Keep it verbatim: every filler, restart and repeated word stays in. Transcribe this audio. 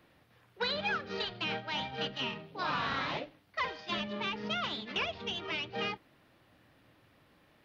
We don't sing that way today. Why? Because that's passe. Nursery rhymes have